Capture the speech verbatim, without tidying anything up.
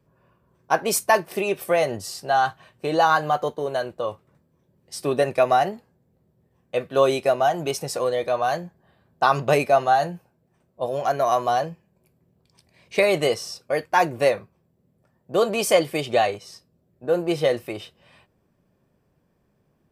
At least tag three friends na kailangan matutunan to. Student ka man, employee ka man, business owner ka man, tambay ka man, o kung ano ka man. Share this or tag them. Don't be selfish, guys. Don't be selfish.